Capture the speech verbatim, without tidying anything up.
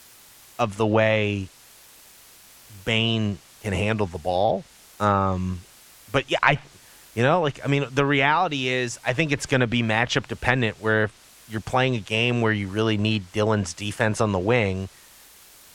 of the way Bane can handle the ball. Um, but yeah, I, you know, like, I mean, the reality is I think it's going to be matchup dependent, where if you're playing a game where you really need Dillon's defense on the wing,